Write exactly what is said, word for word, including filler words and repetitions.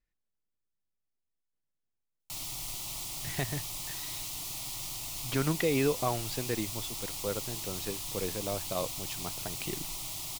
Yo nunca he ido a un senderismo súper fuerte, entonces por ese lado he estado mucho más tranquilo.